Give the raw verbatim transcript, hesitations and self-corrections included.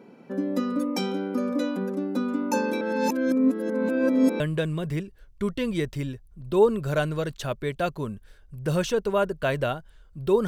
लंडनमधील Tooting येथील दोन घरांवर छापे टाकून दहशतवाद कायदा दोन